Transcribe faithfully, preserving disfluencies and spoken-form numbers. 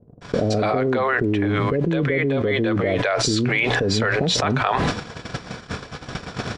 uh, go to w w w dot screen surgeons dot com.